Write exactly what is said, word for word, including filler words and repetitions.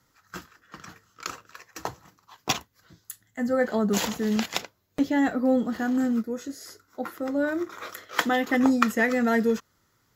En zo ga ik alle doosjes doen. Ik ga gewoon random doosjes opvullen. Maar ik ga niet zeggen welk doosje.